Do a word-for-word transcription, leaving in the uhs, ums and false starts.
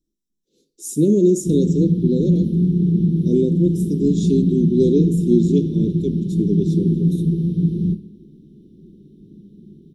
Sinemanın sanatını kullanarak anlatmak istediğin şey, duyguları seyirciye harika bir biçimde geçirebiliyorsun.